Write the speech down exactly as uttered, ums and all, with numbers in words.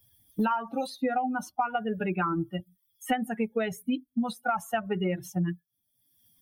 L'altro sfiorò una spalla del brigante, senza che questi mostrasse a vedersene.